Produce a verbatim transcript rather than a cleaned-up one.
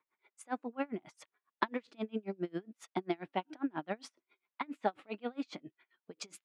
self-awareness, understanding your moods and their effect on others, and self-regulation, which is